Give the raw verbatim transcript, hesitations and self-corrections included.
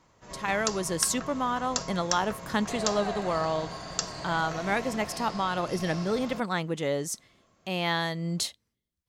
Tyra was a supermodel in a lot of countries all over the world. Um, America's Next Top Model is in a million different languages, and